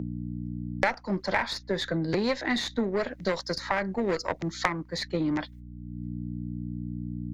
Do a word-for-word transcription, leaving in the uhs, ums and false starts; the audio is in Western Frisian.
Dat kontrast tusken leaf en stoer docht it faak goed op in famkeskeamer.